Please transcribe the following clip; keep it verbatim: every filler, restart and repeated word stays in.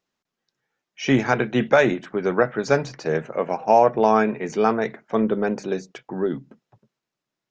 She had a debate with a representative of a hardline Islamic fundamentalist group.